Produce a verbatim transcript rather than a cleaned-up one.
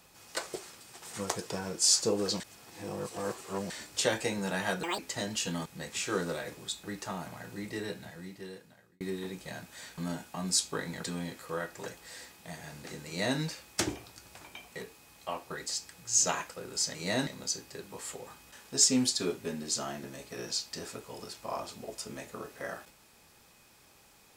Look at that, it still doesn't hit apart for checking that I had the right tension on, make sure that I was every time I redid it and I redid it and I redid it again on the on the spring or doing it correctly. And in the end, it operates exactly the same as it did before. This seems to have been designed to make it as difficult as possible to make a repair.